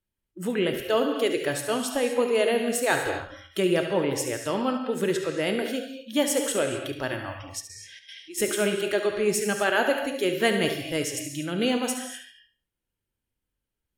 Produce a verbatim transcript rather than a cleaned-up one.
βουλευτών και δικαστών στα υποδιερεύνηση άτομα και η απόλυση ατόμων που βρίσκονται ένοχοι για σεξουαλική παρενόχληση. Η σεξουαλική κακοποίηση είναι απαράδεκτη και δεν έχει θέση στην κοινωνία μας.